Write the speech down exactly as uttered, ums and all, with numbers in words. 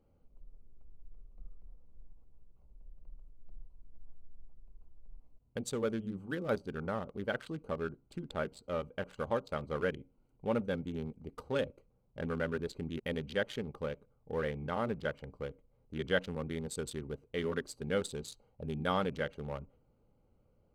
And so whether you've realized it or not, we've actually covered two types of extra heart sounds already. One of them being the click, and remember this can be an ejection click or a non-ejection click, the ejection one being associated with aortic stenosis and the non-ejection one